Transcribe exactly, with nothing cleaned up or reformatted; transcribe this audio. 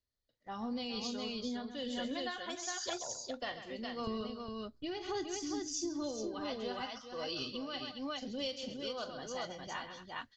然后那个时候印象最深，因为当时还小，就感觉那个那个，因为它的气气候我还觉得还可以，因为因为成都也挺热的嘛，夏天家庭家，